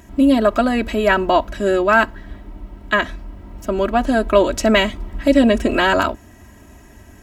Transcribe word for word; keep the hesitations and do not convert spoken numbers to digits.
นี่ไงเราก็เลยพยายามบอกเธอว่าอ่ะสมมติว่าเธอโกรธใช่ไหมให้เธอนึกถึงหน้าเรา